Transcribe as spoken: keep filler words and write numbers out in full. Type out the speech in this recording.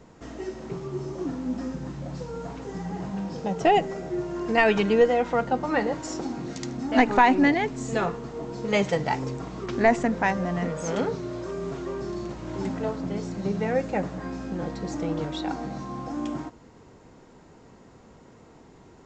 That's it. Now you leave it there for a couple minutes. Like five minutes? No, less than that. Less than five minutes. Mm-hmm. You close this. Be very careful not to stain yourself.